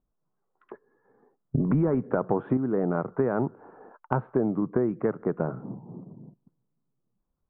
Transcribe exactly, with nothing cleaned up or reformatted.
Bi aita posibleen artean hazten dute ikerketa.